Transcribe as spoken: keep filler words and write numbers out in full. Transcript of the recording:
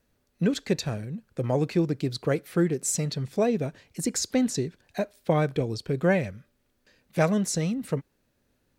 Nut ketone, the molecule that gives grapefruit its scent and flavour, is expensive at five dollars per gram. Valencine from